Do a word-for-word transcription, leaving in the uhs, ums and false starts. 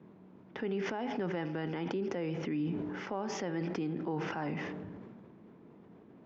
twenty-fifth November nineteen thirty-three, four seventeen oh five.